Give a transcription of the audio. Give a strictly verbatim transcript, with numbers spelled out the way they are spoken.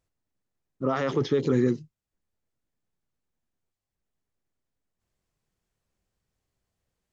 راح ياخد فكره كده.